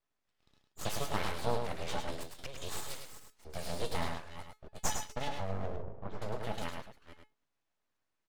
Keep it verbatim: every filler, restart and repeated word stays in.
C'est fait par un groupe de journalistes publicistes, de éditeurs,